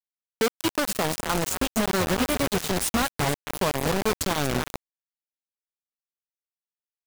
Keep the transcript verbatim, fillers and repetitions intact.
fifty percent on the Sleep Number limited edition smart light for a limited time.